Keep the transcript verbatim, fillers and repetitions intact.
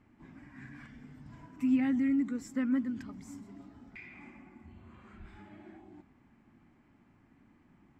Diğerlerini göstermedim tabii size.